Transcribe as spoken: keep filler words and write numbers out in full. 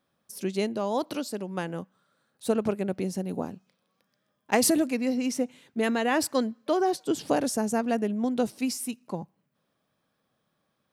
destruyendo a otro ser humano solo porque no piensan igual. A eso es lo que Dios dice, me amarás con todas tus fuerzas, habla del mundo físico.